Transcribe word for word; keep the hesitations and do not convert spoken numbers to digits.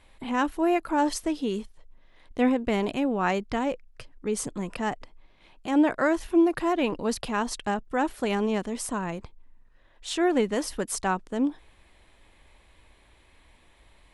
Halfway across the heath, there had been a wide dike recently cut, and the earth from the cutting was cast up roughly on the other side. Surely this would stop them.